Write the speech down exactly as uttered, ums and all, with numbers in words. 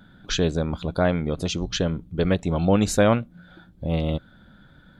כשזה מחלקה עם יועצי שיווק שהם באמת עם המון ניסיון,